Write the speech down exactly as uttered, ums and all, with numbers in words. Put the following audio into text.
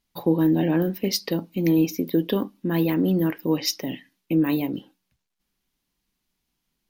Jugando al baloncesto en el instituto Miami Northwestern en Miami.